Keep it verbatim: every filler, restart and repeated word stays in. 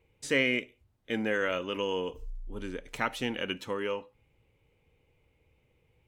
say in their uh, little, what is it, caption editorial,